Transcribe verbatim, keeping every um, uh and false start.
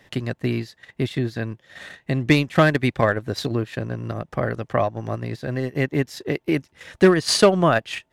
looking at these issues and and being trying to be part of the solution and not part of the problem on these. And it, it it's it, it there is so much